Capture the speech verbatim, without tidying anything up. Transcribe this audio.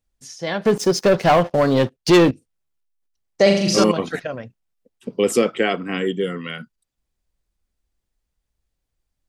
San Francisco, California. Dude, thank you so oh. much for coming. What's up, Captain? How you doing, man?